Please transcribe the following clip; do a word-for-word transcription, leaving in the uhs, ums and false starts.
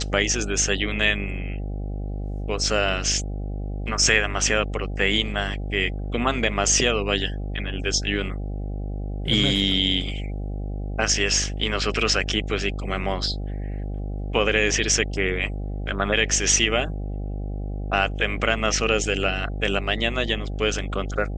países desayunen cosas, no sé, demasiada proteína, que coman demasiado, vaya, en el desayuno. En México. Y así es. Y nosotros aquí, pues sí comemos, podría decirse que de manera excesiva. A tempranas horas de la, de la mañana ya nos puedes encontrar